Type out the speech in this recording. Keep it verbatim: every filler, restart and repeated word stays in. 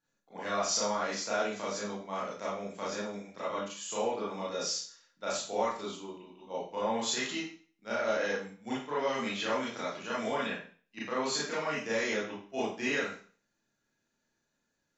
com relação a estarem fazendo uma, estavam fazendo um trabalho de solda numa das, das portas do, do, do galpão. Eu sei que, né, é, muito provavelmente é um nitrato de amônia, e para você ter uma ideia do poder